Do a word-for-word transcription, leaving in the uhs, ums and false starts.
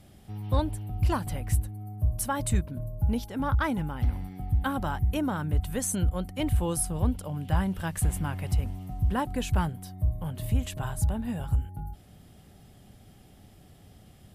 Und Klartext. Zwei Typen, nicht immer eine Meinung. Aber immer mit Wissen und Infos rund um dein Praxismarketing. Bleib gespannt und viel Spaß beim Hören.